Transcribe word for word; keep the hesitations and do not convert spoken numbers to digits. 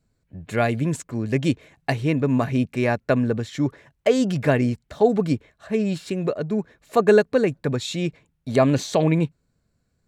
Driving ꯁ꯭ꯀꯨꯜꯗꯒꯤ ꯑꯍꯦꯟꯕ ꯃꯍꯩ ꯀꯌꯥ ꯇꯝꯂꯕꯁꯨ ꯑꯩꯒꯤ ꯒꯥꯔꯤ ꯊꯧꯕꯒꯤ ꯍꯩꯁꯤꯡꯕ ꯑꯗꯨ ꯐꯒꯠꯂꯛꯄ ꯂꯩꯇꯕꯁꯤ ꯌꯥꯝꯅ ꯁꯥꯎꯅꯤꯡꯉꯤ꯫